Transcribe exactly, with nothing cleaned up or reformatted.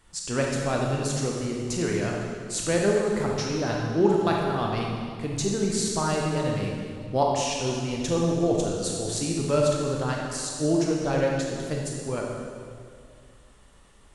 It's directed by the Minister of the Interior, spread over the country and ordered like an army, continually spy the enemy, watch over the internal waters, foresee the bursting of the dikes, order and direct the defensive work.